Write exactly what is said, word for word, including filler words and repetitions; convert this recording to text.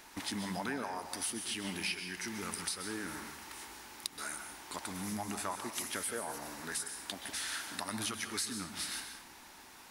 qui m'ont demandé, alors pour ceux qui ont des chaînes YouTube, vous le savez, euh, ben, quand on nous demande de faire un truc, tant qu'à faire, on laisse, tant que, dans la mesure du possible,